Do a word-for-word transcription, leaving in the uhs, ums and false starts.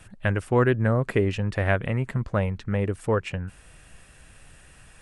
and afforded no occasion to have any complaint made of fortune.